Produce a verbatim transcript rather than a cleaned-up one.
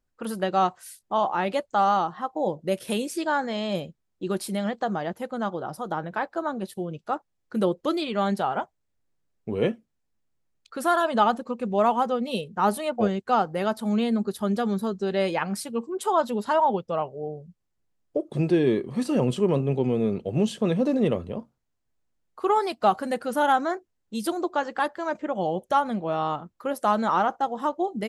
그래서 내가 어 알겠다 하고 내 개인 시간에 이걸 진행을 했단 말이야. 퇴근하고 나서 나는 깔끔한 게 좋으니까. 근데 어떤 일이 일어난지 알아? 왜? 그 사람이 나한테 그렇게 뭐라고 하더니 나중에 어, 보니까 내가 정리해놓은 그 전자문서들의 양식을 훔쳐가지고 사용하고 있더라고. 어, 근데 회사 양식을 만든 거면은 업무 시간에 해야 되는 일 아니야? 그러니까 근데 그 사람은 이 정도까지 깔끔할 필요가 없다는 거야. 그래서 나는 알았다고 하고 내